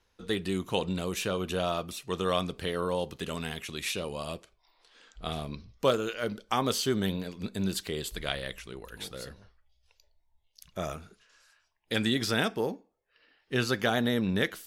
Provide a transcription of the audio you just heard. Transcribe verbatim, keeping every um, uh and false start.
they do called no-show jobs, where they're on the payroll, but they don't actually show up. Um, but I'm assuming in this case, the guy actually works there. Uh, and the example is a guy named Nick